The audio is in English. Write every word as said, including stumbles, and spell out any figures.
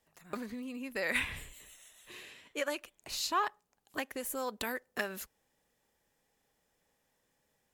Me neither. It like shot like this little dart of